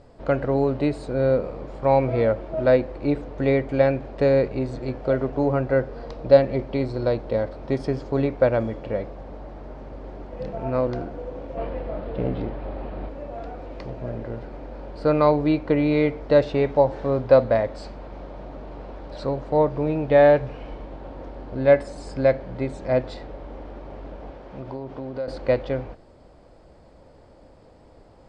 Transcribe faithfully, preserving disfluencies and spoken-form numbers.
control this uh, from here. Like if plate length uh, is equal to two hundred, then it is like that. This is fully parametric. Now change it two hundred. So now we create the shape of uh, the bags. So for doing that, let's select this edge, go to the sketcher,